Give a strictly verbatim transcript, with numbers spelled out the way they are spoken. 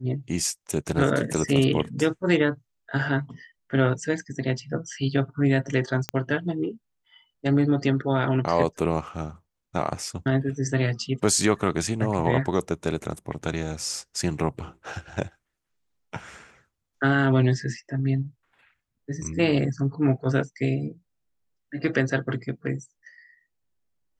Bien. y s- te tenés que Pero si teletransporte. yo pudiera, ajá, pero ¿sabes qué sería chido? Si yo pudiera teletransportarme a mí y al mismo tiempo a un A objeto. otro, ajá. Ah, su- Ah, entonces estaría chido, Pues yo creo que sí, para que ¿no? ¿A veas. poco te teletransportarías sin ropa? Ah, bueno, eso sí también. Pues es Mm, que son como cosas que hay que pensar porque pues